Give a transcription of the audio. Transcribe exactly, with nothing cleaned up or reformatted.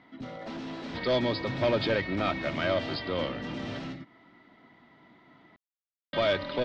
It's almost apologetic knock on my office door. Quiet close.